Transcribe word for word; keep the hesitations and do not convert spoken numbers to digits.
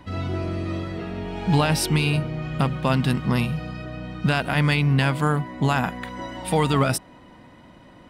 Bless me abundantly, that I may never lack for the rest